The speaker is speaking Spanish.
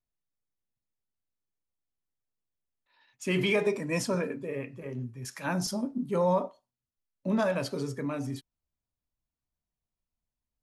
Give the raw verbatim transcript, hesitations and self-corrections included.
Sí, fíjate que en eso de- de- del descanso, yo, una de las cosas que más disfruto